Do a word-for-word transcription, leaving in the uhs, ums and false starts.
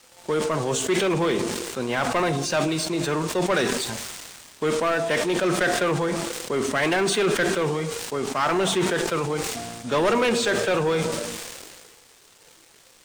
કોઈ પણ હોસ્પિટલ હોય તો ત્યાં પણ હિસાબનીસની જરૂર તો પડે જ છે. કોઈ પણ ટેકનિકલ ફેક્ટર હોય, કોઈ ફાઇનાન્શિયલ ફેક્ટર હોય, કોઈ ફાર્મસી ફેક્ટર હોય, ગવર્મેન્ટ સેક્ટર હોય,